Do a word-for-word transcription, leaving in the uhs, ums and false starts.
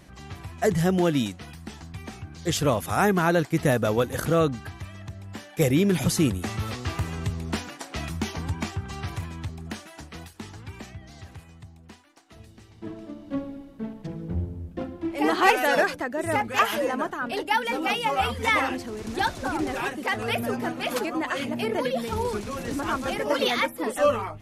أدهم وليد. إشراف عام على الكتابة والإخراج كريم الحسيني. النهارده رحت اجرب احلى مطعم. الجوله الجايه ليلى. يلا كبسوا كبسوا. جبنا احلى فتة لبناني. المطعم ده بجد اسهل.